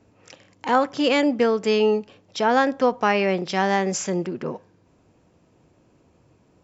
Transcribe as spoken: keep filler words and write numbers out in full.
L K N Building Jalan Toa Payoh and Jalan Sendudok